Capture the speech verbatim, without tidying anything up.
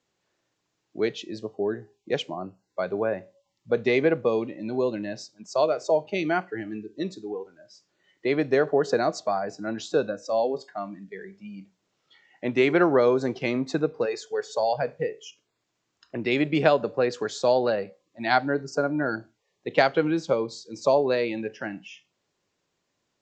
which is before Yeshmon, by the way. But David abode in the wilderness and saw that Saul came after him in the, into the wilderness. David therefore sent out spies and understood that Saul was come in very deed. And David arose and came to the place where Saul had pitched. And David beheld the place where Saul lay, and Abner the son of Ner, the captain of his hosts, and Saul lay in the trench.